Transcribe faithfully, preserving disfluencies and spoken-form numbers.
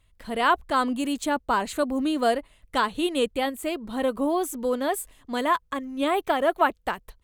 खराब कामगिरीच्या पार्श्वभूमीवर काही नेत्यांचे भरघोस बोनस मला अन्यायकारक वाटतात.